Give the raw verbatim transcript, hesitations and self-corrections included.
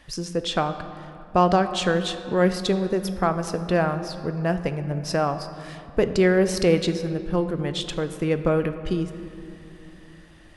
This is the chalk. Baldock Church, Royston with its promise of downs, were nothing in themselves, but dearer stages in the pilgrimage towards the abode of peace.